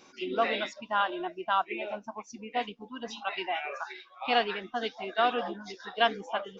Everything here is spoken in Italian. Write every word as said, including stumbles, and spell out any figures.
in luoghi inospitali, inabitabili, senza possibilità di futuro e sopravvivenza, che era diventato il territorio di uno dei più grandi stati